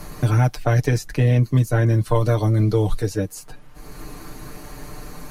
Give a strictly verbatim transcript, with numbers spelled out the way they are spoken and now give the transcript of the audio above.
Er hat weitestgehend mit seinen Forderungen durchgesetzt.